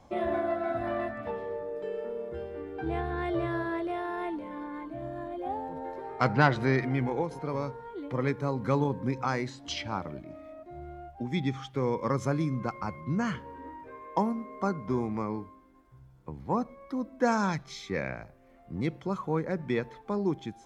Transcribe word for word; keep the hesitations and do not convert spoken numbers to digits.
Однажды мимо острова пролетал голодный аист Чарли. Увидев, что Розалинда одна, он подумал: вот удача, неплохой обед получится.